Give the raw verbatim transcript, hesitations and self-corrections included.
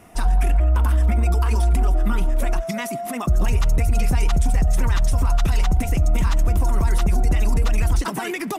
Make me go adios, dip low, money, frega, you nasty, flame up, light it. They see me get excited, two step, spin around, so fly, pilot. They say, been hot, wait for coronavirus. Nigga, who did that? Nigga, who did what? Nigga, that's my shit on fire. Nigga, don't